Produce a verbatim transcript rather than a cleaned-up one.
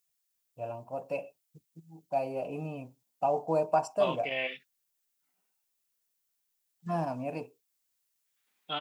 Jalangkote itu kayak ini, tahu kue pastel nggak? Oke. Nah, mirip. Uh,